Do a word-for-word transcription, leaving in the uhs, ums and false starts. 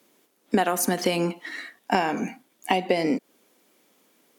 metalsmithing. Um, I'd been